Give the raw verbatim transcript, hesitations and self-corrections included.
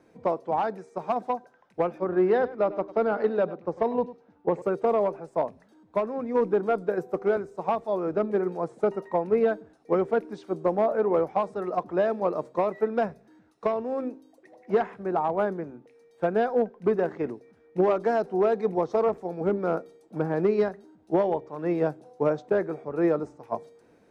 تعادي الصحافة، والحريات لا تقتنع إلا بالتسلط والسيطرة والحصار. قانون يهدر مبدأ استقلال الصحافة ويدمر المؤسسات القومية ويفتش في الضمائر ويحاصر الأقلام والأفكار في المهد. قانون يحمل عوامل فنائه بداخله. مواجهة واجب وشرف ومهمة مهنية ووطنية، وهاشتاج الحرية للصحافة.